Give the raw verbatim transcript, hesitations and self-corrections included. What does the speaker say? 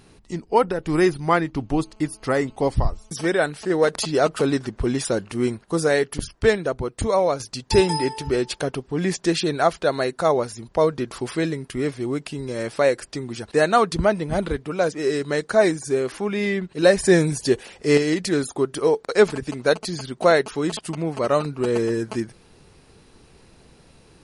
in order to raise money to boost its drying coffers. It's very unfair what actually the police are doing, because I had to spend about two hours detained at Chikato police station after my car was impounded for failing to have a working uh, fire extinguisher. They are now demanding one hundred dollars. Uh, my car is uh, fully licensed. Uh, it has got uh, everything that is required for it to move around uh, the